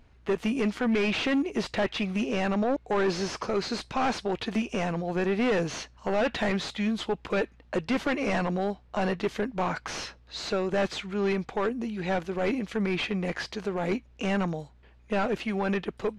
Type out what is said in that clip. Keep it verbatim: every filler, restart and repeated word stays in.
that the information is touching the animal or is as close as possible to the animal that it is. A lot of times students will put a different animal on a different box. So that's really important that you have the right information next to the right animal. Now if you wanted to put